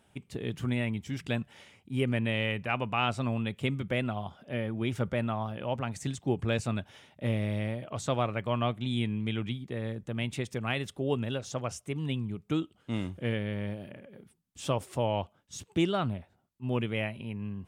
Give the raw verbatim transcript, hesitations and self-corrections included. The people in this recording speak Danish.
turnering i Tyskland, jamen øh, der var bare sådan nogle kæmpe banner, øh, UEFA-banner op langs tilskuerpladserne, øh, og så var der da godt nok lige en melodi, da, da Manchester United scorede, men ellers så var stemningen jo død. Mm. Øh, så for spillerne må det være en